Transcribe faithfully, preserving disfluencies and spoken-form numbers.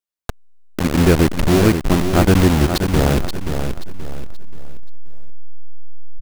in der Rhetorik von Adelinde bleibt.